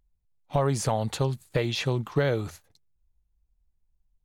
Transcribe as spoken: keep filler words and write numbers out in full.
Horizontal facial growth.